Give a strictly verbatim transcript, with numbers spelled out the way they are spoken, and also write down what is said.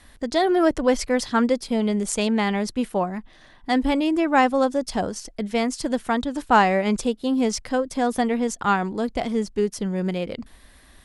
The gentleman with the whiskers hummed a tune in the same manner as before, and pending the arrival of the toast, advanced to the front of the fire and taking his coat-tails under his arm, looked at his boots and ruminated.